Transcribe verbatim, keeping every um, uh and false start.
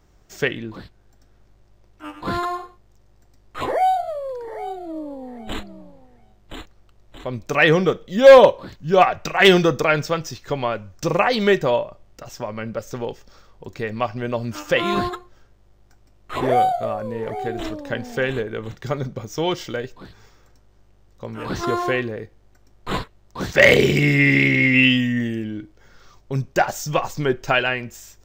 Fail. Komm, dreihundert. Ja, ja, dreihundertdreiundzwanzig Komma drei Meter. Das war mein bester Wurf. Okay, machen wir noch einen Fail. Hier, ah nee, okay, das wird kein Fail, ey. Der wird gar nicht mal so schlecht. Komm, jetzt hier Fail, ey. Fail! Und das war's mit Teil eins.